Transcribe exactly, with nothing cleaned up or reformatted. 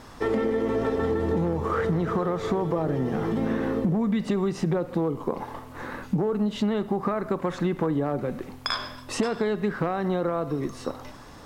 Ох, нехорошо, барыня. Губите вы себя только. Горничная и кухарка пошли по ягоды. Всякое дыхание радуется.